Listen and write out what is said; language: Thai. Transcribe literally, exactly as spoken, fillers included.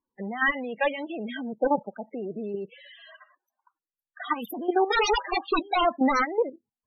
หน้านี้ก็ยังเห็นทำตัวปกติดีใครจะไม่รู้ไหมว่าเขาคิดแบบนั้น